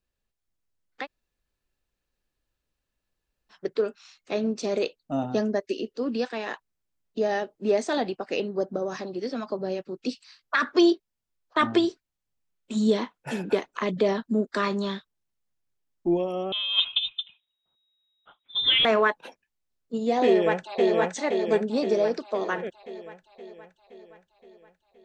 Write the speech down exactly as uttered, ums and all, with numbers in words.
Betul, kain jarik uh. yang batik itu dia kayak ya biasalah dipakein buat bawahan gitu sama kebaya putih, tapi tapi uh. dia tidak ada mukanya. Wah. Wow. Lewat dia lewat yeah, lewat yeah, yeah, dan dia jalannya tuh pelan.